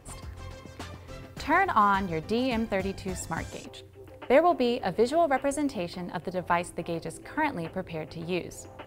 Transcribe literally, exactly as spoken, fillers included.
Turn on your D M thirty-two Smart Gauge. There will be a visual representation of the device the gauge is currently prepared to use.